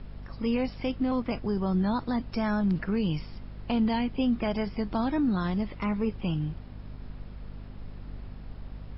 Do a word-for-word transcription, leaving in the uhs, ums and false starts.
Clear signal that we will not let down Greece, and I think that is the bottom line of everything.